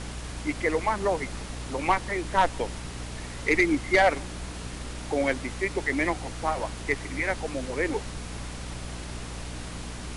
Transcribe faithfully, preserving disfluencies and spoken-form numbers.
y que lo más lógico, lo más sensato era iniciar con el distrito que menos costaba, que sirviera como modelo